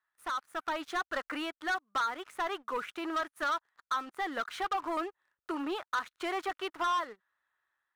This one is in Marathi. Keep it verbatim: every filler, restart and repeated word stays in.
साफसफाईच्या प्रक्रियेतलं बारीक सारीक गोष्टींवरचं आमचं लक्ष बघून तुम्ही आश्चर्यचकित व्हाल.